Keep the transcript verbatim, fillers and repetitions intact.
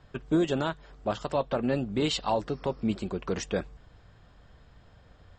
өтпөө жана башка талаптар менен беш алты топ митинг өткөрүштү.